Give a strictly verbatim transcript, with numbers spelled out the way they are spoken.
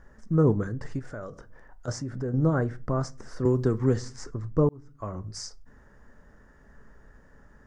moment he felt as if the knife passed through the wrists of both arms.